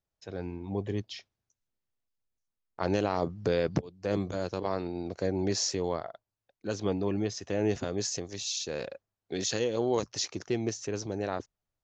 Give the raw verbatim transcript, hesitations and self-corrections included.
مثلا مودريتش. هنلعب بقدام بقى طبعا مكان ميسي، هو لازم نقول ميسي تاني، فميسي مفيش، مش هي هو التشكيلتين ميسي لازم نلعب.